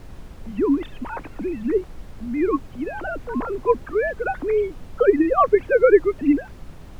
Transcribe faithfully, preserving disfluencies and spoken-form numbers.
यो स्मार्टफोनले मेरो किराना सामानको टुक्रा राख्ने कहिल्यै अपेक्षा गरेको थिइनँ।